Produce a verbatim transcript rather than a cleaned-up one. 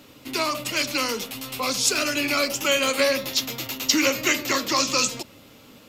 The Pictures, a Saturday night's main event. To the victor goes the...